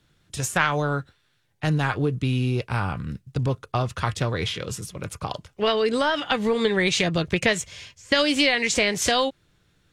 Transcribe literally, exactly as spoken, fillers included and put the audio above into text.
to sour. And that would be um, the Book of Cocktail Ratios is what it's called. Well, we love a Ruhlman ratio book because it's so easy to understand, so